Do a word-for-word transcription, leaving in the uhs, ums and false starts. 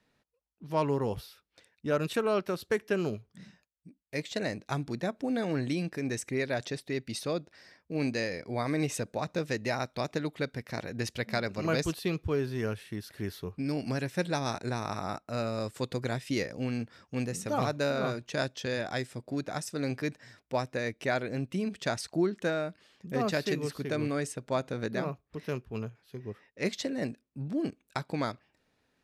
valoros. Iar în celelalte aspecte nu. Excelent. Am putea pune un link în descrierea acestui episod unde oamenii să poată vedea toate lucrurile pe care, despre care vorbesc? Mai puțin poezia și scrisul. Nu, mă refer la, la uh, fotografie, un, unde se da, vadă da. ceea ce ai făcut, astfel încât poate chiar în timp ce ascultă da, ceea sigur, ce discutăm sigur. noi să poată vedea. Da, putem pune, sigur. Excelent. Bun. Acum,